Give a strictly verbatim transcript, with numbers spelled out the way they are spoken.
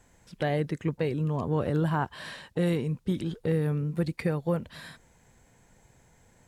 der er i det globale nord, hvor alle har øh, en bil, øh, hvor de kører rundt.